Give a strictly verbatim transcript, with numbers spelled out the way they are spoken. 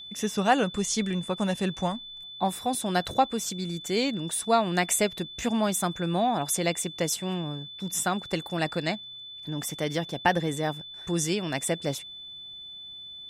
successorale possible une fois qu'on a fait le point ? En France, on a trois possibilités. Donc, soit on accepte purement et simplement. Alors, c'est l'acceptation euh, toute simple, telle qu'on la connaît. Donc, c'est-à-dire qu'il n'y a pas de réserve posée. On accepte la suite.